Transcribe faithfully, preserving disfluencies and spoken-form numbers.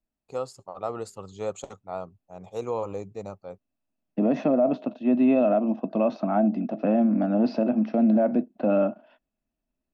كده اصلا في العاب الاستراتيجيه بشكل عام يعني حلوه ولا ايه الدنيا بتاعتها؟ يا باشا الالعاب الاستراتيجيه دي هي الالعاب المفضله اصلا عندي، انت فاهم. انا لسه قايلك من شويه ان لعبه